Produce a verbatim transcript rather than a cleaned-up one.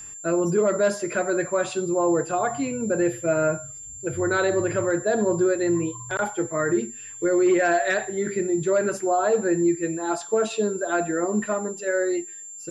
Uh, we'll do our best to cover the questions while we're talking, but if uh, if we're not able to cover it then, we'll do it in the after party where we uh, you can join us live and you can ask questions, add your own commentary.